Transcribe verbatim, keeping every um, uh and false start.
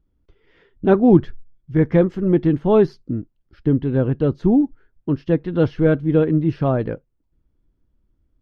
Na gut, wir kämpfen mit den Fäusten, stimmte der Ritter zu und steckte das Schwert wieder in die Scheide.